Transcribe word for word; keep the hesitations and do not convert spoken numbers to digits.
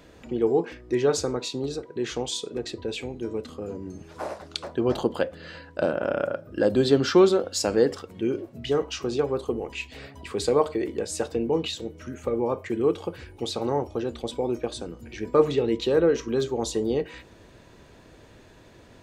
mille euros. Déjà, ça maximise les chances d'acceptation de votre, euh, de votre prêt. Euh, la deuxième chose, ça va être de bien choisir votre banque. Il faut savoir qu'il y a certaines banques qui sont plus favorables que d'autres concernant un projet de transport de personnes. Je ne vais pas vous dire lesquelles, je vous laisse vous renseigner.